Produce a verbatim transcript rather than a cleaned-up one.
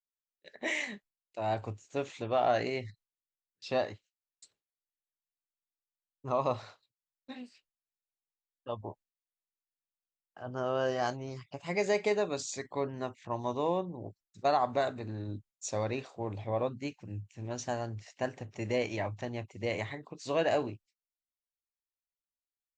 أنت كنت طفل بقى إيه، شقي. آه. طب و أنا يعني كانت حاجة زي كده، بس كنا في رمضان وكنت بالعب بقى بالصواريخ والحوارات دي، كنت مثلا في تالتة ابتدائي أو تانية ابتدائي، حاجة كنت صغير قوي.